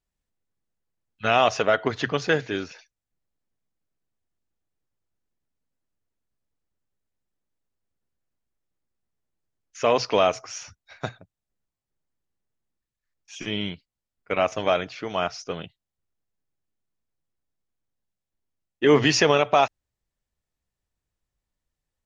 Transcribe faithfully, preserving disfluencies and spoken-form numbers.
Não, você vai curtir com certeza. Só os clássicos. Sim, Coração Valente filmaço também. Eu vi semana passada,